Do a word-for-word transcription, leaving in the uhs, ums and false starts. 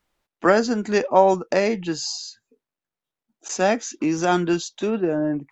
Presently old age sex is understood and